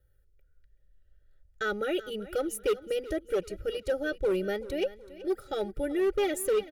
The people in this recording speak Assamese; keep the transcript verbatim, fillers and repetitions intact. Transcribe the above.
আমাৰ ইনকম ষ্টেটমেণ্টত প্ৰতিফলিত হোৱা পৰিমাণটোৱে মোক সম্পূৰ্ণৰূপে আচৰিত